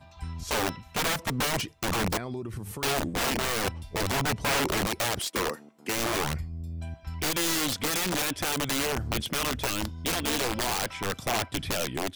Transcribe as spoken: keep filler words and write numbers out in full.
So get off the bench and go download it for free right now on Google Play or the App Store. Game on. It is getting that time of the year. It's Miller time. You don't need a watch or a clock to tell you. It's